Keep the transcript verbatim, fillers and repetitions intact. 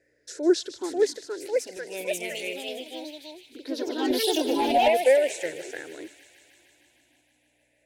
Forced upon forced me. Upon me. Forced upon me. Because it was understood that I had a barrister in the family.